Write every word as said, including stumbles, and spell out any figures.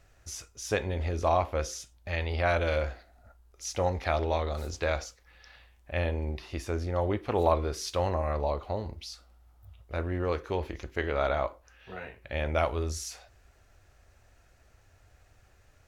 sitting in his office, and he had a stone catalog on his desk. And he says, you know, we put a lot of this stone on our log homes. That'd be really cool if you could figure that out. Right. And that was